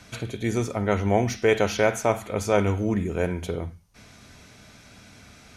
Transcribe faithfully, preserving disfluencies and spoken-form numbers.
Er bezeichnete dieses Engagement später scherzhaft als seine „Rudi-Rente“.